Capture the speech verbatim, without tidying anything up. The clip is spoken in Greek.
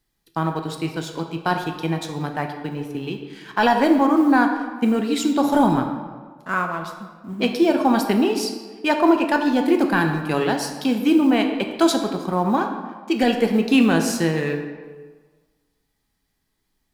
πάνω από το στήθος ότι υπάρχει και ένα εξωγωματάκι που είναι η θηλή, αλλά δεν μπορούν να δημιουργήσουν το χρώμα. Α, μάλιστα. Εκεί ερχόμαστε εμείς, ή ακόμα και κάποιοι γιατροί το κάνουν κιόλας, και δίνουμε εκτός από το χρώμα την καλλιτεχνική μας ε,